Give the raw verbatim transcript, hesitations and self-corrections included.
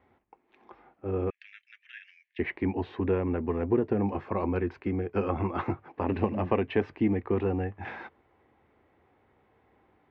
těžkým osudem, nebo nebude to jenom afroamerickými, pardon, afročeskými kořeny.